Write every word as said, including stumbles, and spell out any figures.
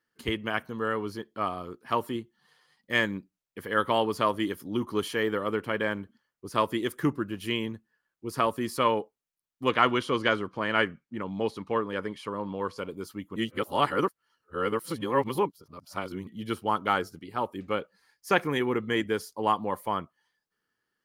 Cade McNamara was uh, healthy, and if Eric All was healthy, if Luke Lachey, their other tight end, was healthy, if Cooper DeJean was healthy. So, look, I wish those guys were playing. I, you know, most importantly, I think Sharon Moore said it this week when you get you just want guys to be healthy. But secondly, it would have made this a lot more fun.